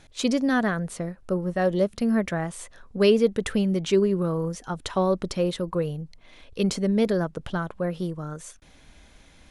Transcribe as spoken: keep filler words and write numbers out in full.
She did not answer, but without lifting her dress, waded between the dewy rows of tall potato green into the middle of the plot where he was.